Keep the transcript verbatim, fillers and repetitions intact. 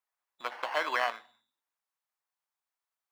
بس حلو يعني.